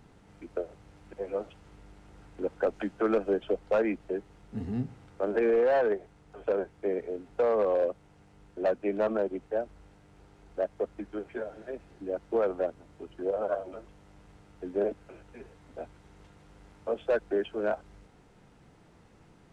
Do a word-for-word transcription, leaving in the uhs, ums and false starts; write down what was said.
menos los capítulos de esos países, uh-huh. con la idea de, sabes, que en todo Latinoamérica las constituciones le acuerdan a sus ciudadanos el derecho a la cosa que es una